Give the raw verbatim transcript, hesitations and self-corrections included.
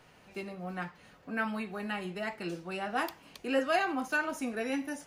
Tienen una, una muy buena idea que les voy a dar. Y les voy a mostrar los ingredientes